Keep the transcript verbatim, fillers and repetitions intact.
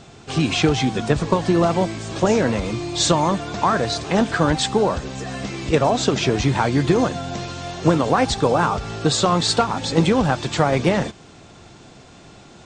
Key shows you the difficulty level, player name, song, artist, and current score. It also shows you how you're doing. When the lights go out, the song stops and you'll have to try again.